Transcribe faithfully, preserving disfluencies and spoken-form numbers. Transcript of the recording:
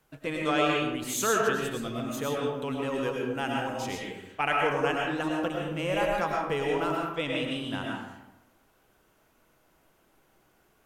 teniendo ahí Resurgence, donde han anunciado un torneo de una noche para coronar la primera campeona femenina